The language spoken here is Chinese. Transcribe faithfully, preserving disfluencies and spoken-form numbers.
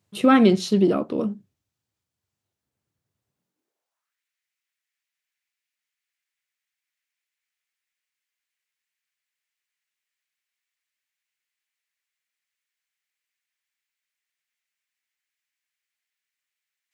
去外面吃比较多。